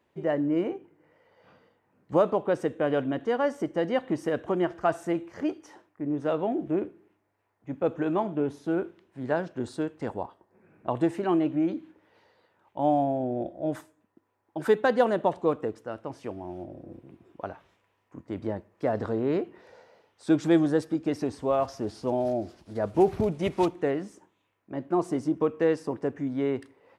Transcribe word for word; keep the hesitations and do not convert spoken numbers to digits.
d'années. Voilà pourquoi cette période m'intéresse, c'est-à-dire que c'est la première trace écrite que nous avons de, du peuplement de ce village, de ce terroir. Alors, de fil en aiguille, on ne fait pas dire n'importe quoi au texte, attention, on, voilà, tout est bien cadré. Ce que je vais vous expliquer ce soir, ce sont, il y a beaucoup d'hypothèses. Maintenant, ces hypothèses sont appuyées